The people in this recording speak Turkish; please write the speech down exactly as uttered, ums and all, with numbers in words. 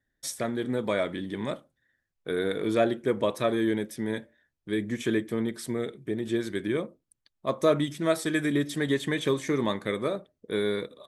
Sistemlerine bayağı bilgim var. Ee, özellikle batarya yönetimi ve güç elektronik kısmı beni cezbediyor. Hatta bir iki üniversiteyle de iletişime geçmeye çalışıyorum Ankara'da. Ee,